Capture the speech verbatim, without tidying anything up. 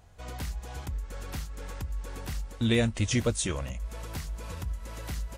Le anticipazioni.